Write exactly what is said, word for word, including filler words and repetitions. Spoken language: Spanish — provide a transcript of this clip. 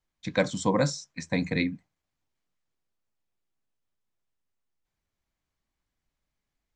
checar sus obras, está increíble.